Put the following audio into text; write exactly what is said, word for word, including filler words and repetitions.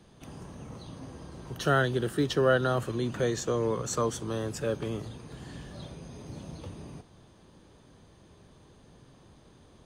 I'm trying to get a feature right now for me, Peso, or Sosa, man. Tap in.